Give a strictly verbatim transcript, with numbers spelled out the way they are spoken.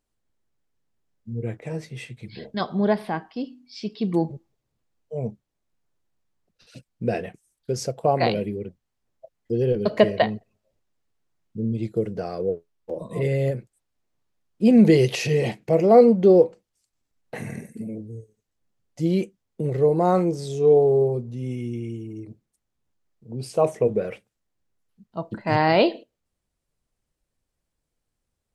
Murakami Shikibu. No, Murasaki Shikibu. Mm, bene, questa qua me la Ok, ricordo vedere tocca a perché te. non, non mi ricordavo. E invece, parlando di un romanzo di Gustave Flaubert, Ok.